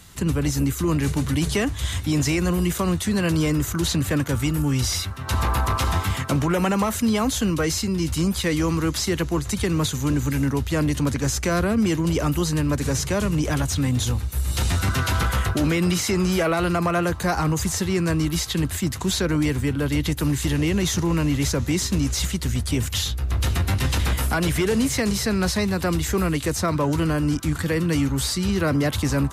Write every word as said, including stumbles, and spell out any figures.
Nivalizan'ny filohan'ny repoblika ianjehana noho ny fanotonana ny ain'ny filoha sy ny fianakaviany moa izy. Mbola manamafy ny antsony mba isian'ny dinika eo amin'ireo mpisehatra politika ny masovoan'ny vondrany Europiana eto Madagasikara mialohan'ny andozany any Madagasikara amin'ny alatsinainy izao. Omen'ny isany alalana malalaka anofitsiriana ny lisitra ny mpifidy kosa ireo hery rehetra eto amin'ny firenena isoroana ny resabe sy ny tsy fitovian-kevitra. Any ivelany tsy anisan'ny nasaina tamin'ny feonana ikatsamba olana ny Ukraine i Rosia raha miatrika izany